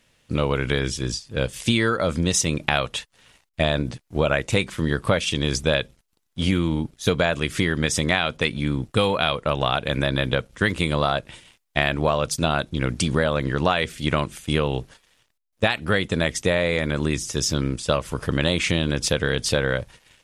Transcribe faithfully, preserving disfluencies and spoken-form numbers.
know what it is, is uh, fear of missing out. And what I take from your question is that you so badly fear missing out that you go out a lot and then end up drinking a lot. And while it's not, you know, derailing your life, you don't feel that great the next day, and it leads to some self-recrimination, et cetera, et cetera.